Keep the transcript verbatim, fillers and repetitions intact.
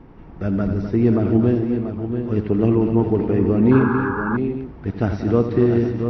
در مدرسه مرحوم آیت الله العظما قربیگانی به تحصیلات